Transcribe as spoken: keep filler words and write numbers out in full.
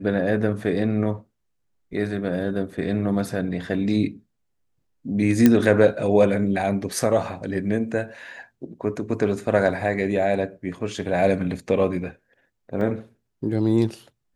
بني آدم في إنه يأذي بني آدم في إنه مثلا يخليه بيزيد الغباء أولا اللي عنده بصراحة، لأن أنت كنت كنت بتتفرج على حاجة دي، عقلك بيخش في العالم الافتراضي ده. تمام. جميل.